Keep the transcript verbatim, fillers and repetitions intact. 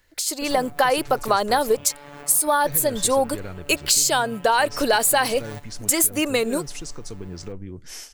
ਸ਼੍ਰੀਲੰਕਾਈ ਪਕਵਾਨਾਂ ਵਿੱਚ ਸਵਾਦ ਸੰਜੋਗ ਇੱਕ ਸ਼ਾਨਦਾਰ ਖੁਲਾਸਾ ਹੈ ਜਿਸ ਦੀ ਮੈਨੂੰ